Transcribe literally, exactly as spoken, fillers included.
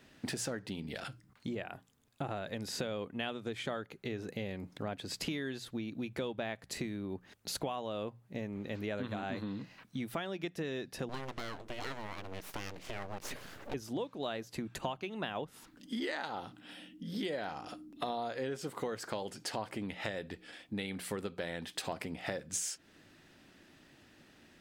to Sardinia. Yeah. Uh, and so now that the shark is in Narancia's tears, we, we go back to Squalo and, and the other mm-hmm, guy. Mm-hmm. You finally get to, to learn about the other one with them here, which is localized to Talking Mouth. Yeah. Yeah. Uh, it is, of course, called Talking Head, named for the band Talking Heads.